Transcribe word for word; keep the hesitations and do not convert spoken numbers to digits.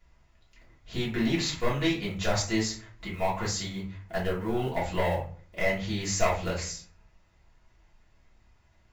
He believes firmly in justice, democracy, and the rule of law, and he is selfless.